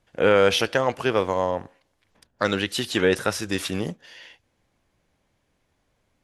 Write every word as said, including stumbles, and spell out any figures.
Euh, chacun après va avoir un, un objectif qui va être assez défini.